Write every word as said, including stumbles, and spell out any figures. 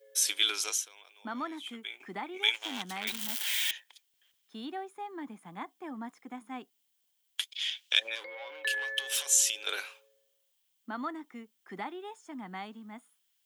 civilização lá no まもなく bem, 下り列車が参ります。黄色い線まで下がってお待ちください。É o homem que matou Facínora. まもなく下り列車が参ります。